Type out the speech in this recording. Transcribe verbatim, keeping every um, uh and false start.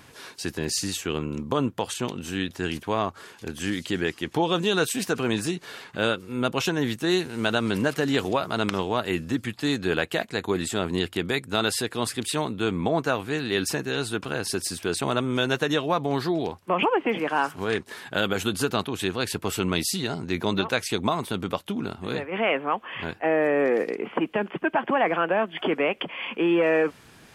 C'est ainsi sur une bonne portion du territoire du Québec. Et pour revenir là-dessus cet après-midi, euh, ma prochaine invitée, Mme Nathalie Roy. Mme Roy est députée de la C A Q, la Coalition Avenir Québec, dans la circonscription de Montarville, et elle s'intéresse de près à cette situation. Mme Nathalie Roy, bonjour. Bonjour, M. Girard. Oui, euh, ben, je le disais tantôt, c'est vrai que c'est pas seulement ici, hein, des comptes non. de taxes qui augmentent, c'est un peu partout, là. Oui. Vous avez raison. Ouais. Euh, c'est un petit peu partout à la grandeur du Québec, et euh,